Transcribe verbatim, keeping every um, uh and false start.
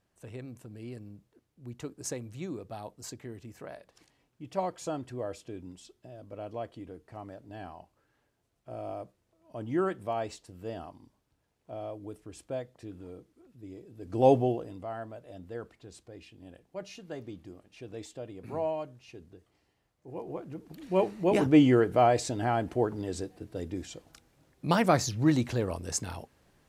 for him, for me, and we took the same view about the security threat. You talk some to our students, uh, but I'd like you to comment now uh, on your advice to them uh, with respect to the, the, the global environment and their participation in it. What should they be doing? Should they study abroad? Should they, what, what, what, what yeah. would be your advice, and how important is it that they do so? My advice is really clear on this now.